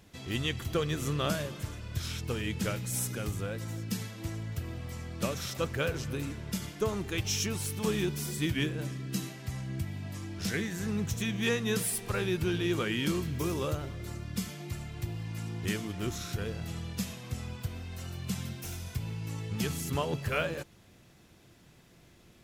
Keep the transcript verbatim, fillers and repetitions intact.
И никто не знает, что и как сказать. То, что каждый тонко чувствует в себе. Жизнь к тебе несправедливою была, и в душе, не смолкая,